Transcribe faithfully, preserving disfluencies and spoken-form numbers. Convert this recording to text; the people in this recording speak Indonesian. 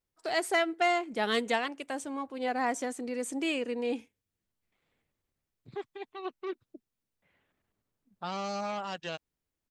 Waktu S M P, jangan-jangan kita semua punya rahasia sendiri-sendiri nih. Ah, ada.